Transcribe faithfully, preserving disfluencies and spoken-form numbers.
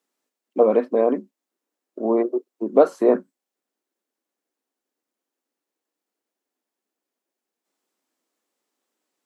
لو عرفنا يعني، وبس يعني.